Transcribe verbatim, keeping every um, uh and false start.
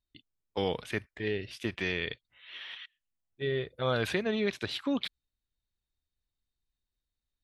を設定してて、で、まあ、それの理由はちょっと飛行機